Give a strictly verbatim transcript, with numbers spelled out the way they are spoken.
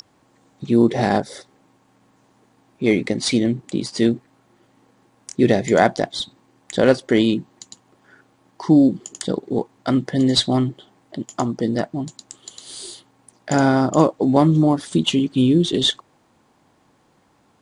you would have, here you can see them, these two, you'd have your app tabs. So that's pretty cool. So we'll unpin this one and unpin that one. Uh, oh, one more feature you can use is